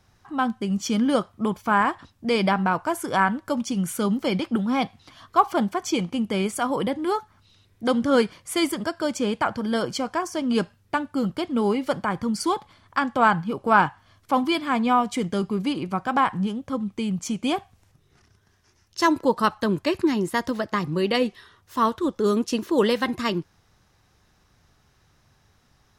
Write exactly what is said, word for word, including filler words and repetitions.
mang tính chiến lược, đột phá để đảm bảo các dự án, công trình sớm về đích đúng hẹn, góp phần phát triển kinh tế xã hội đất nước. Đồng thời, xây dựng các cơ chế tạo thuận lợi cho các doanh nghiệp, tăng cường kết nối vận tải thông suốt, an toàn, hiệu quả. Phóng viên Hà Nho chuyển tới quý vị và các bạn những thông tin chi tiết. Trong cuộc họp tổng kết ngành giao thông vận tải mới đây, Phó Thủ tướng Chính phủ Lê Văn Thành